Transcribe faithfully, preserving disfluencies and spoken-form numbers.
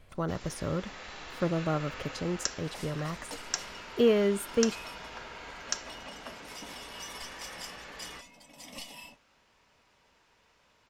one episode, For the Love of Kitchens, H B O Max, is they